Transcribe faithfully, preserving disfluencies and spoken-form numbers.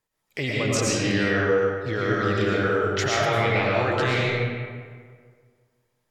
eight months a year, you're either traveling and not working,